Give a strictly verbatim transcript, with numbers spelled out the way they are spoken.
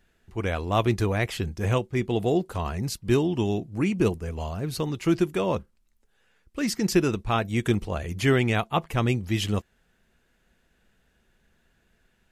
Put our love into action to help people of all kinds build or rebuild their lives on the truth of God. Please consider the part you can play during our upcoming Vision of